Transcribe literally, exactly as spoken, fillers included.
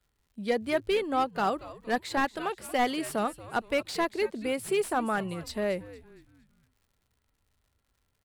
यद्यपि नॉकआउट रक्षात्मक शैलीसँ अपेक्षाकृत बेसी सामान्य छै।